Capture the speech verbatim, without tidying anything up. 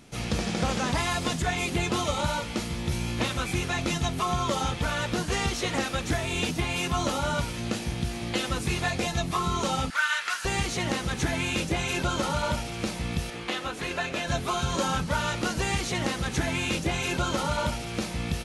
Cause I have my tray table up, and my seat back in the full upright position. Have my tray table up, and my seat back in the full upright position. Have my tray table up, and my seat back in the full upright position. Have my tray table up.